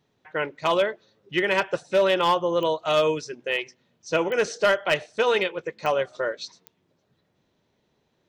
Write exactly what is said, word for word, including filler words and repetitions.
background color. You're going to have to fill in all the little O's and things. So we're going to start by filling it with the color first.